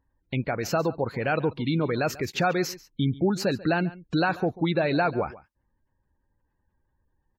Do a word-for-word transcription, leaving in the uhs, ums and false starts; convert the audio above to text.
encabezado por Gerardo Quirino Velázquez Chávez, impulsa el plan Tlajo Cuida el Agua.